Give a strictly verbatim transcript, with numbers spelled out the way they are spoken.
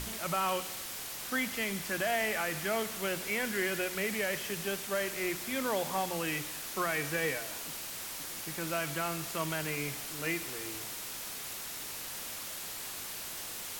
about preaching today, I joked with Andrea that maybe I should just write a funeral homily for Isaiah, because I've done so many lately.